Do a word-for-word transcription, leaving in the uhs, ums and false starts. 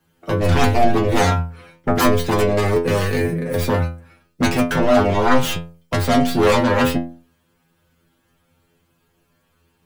Og vi har alle de her problemstillinger med, øh, altså, vi kan ikke komme over vores, og samtidig er der også